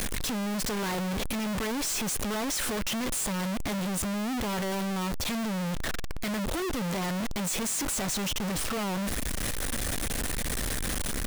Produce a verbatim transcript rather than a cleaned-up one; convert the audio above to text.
Continues delighted and embraced his thrice fortunate son and his new daughter-in-law tenderly, and appointed them as his successors to the throne.